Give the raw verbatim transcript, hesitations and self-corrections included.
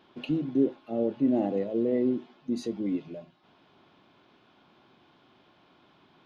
Kid a ordinare a lei di seguirla.